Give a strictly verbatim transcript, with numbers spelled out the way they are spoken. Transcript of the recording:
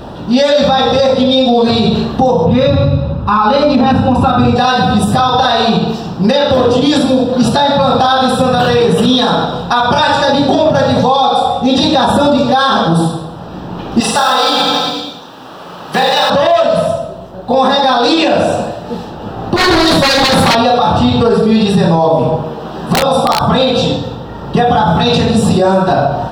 E ele vai ter que me engolir, porque além de responsabilidade fiscal está aí, nepotismo está implantado em Santa Terezinha, a prática de compra de votos, indicação de cargos está aí, vereadores com regalias, tudo isso vai sair a partir de dois mil e dezenove. Vamos para frente, que é para frente é que se anda.